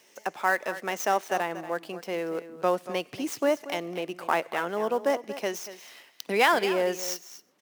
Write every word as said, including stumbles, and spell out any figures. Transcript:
a part of myself that I'm working to both make peace with and maybe quiet down a little bit, because the reality is